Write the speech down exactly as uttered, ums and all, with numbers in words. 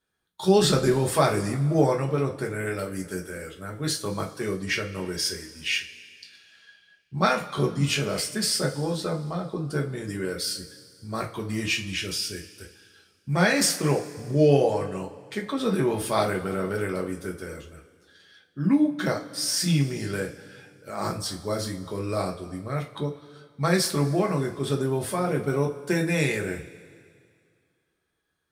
Cosa devo fare di buono per ottenere la vita eterna? Questo Matteo diciannove sedici. Marco dice la stessa cosa ma con termini diversi. Marco dieci diciassette. Maestro buono, che cosa devo fare per avere la vita eterna? Luca simile, anzi quasi incollato di Marco, maestro buono, che cosa devo fare per ottenere